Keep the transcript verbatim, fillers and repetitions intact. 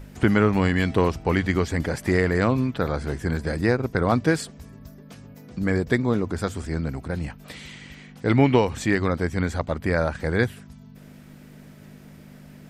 Primeros movimientos políticos en Castilla y León tras las elecciones de ayer, pero antes me detengo en lo que está sucediendo en Ucrania. El mundo sigue con atención esa partida de ajedrez